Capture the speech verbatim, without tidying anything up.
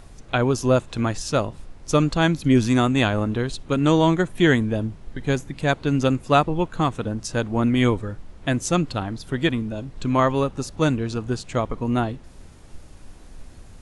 I was left to myself, sometimes musing on the islanders, but no longer fearing them, because the captain's unflappable confidence had won me over, and sometimes forgetting them to marvel at the splendors of this tropical night.